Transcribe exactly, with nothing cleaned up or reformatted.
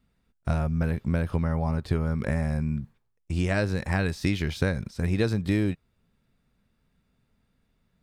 uh, med- medical marijuana to him, and he hasn't had a seizure since. And he doesn't do